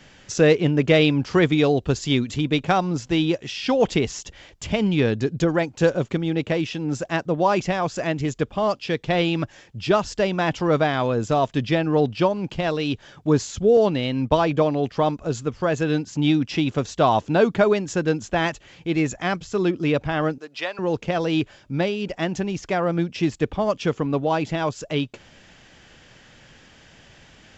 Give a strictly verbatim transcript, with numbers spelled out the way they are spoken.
In the game Trivial Pursuit, he becomes the shortest tenured director of communications at the White House, and his departure came just a matter of hours after General John Kelly was sworn in by Donald Trump as the president's new chief of staff. No coincidence that it is absolutely apparent that General Kelly made Anthony Scaramucci's departure from the White House a